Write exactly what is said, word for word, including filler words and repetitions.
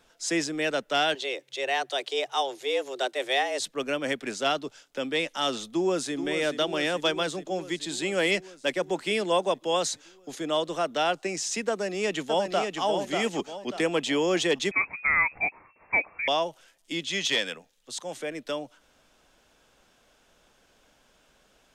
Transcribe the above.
Seis e meia da tarde, direto aqui ao vivo da T V E. Esse programa é reprisado também às duas e meia da manhã. Vai mais um convitezinho aí. Daqui a pouquinho, logo após o final do Radar, tem Cidadania de volta ao vivo. O tema de hoje é de e de gênero. Você confere então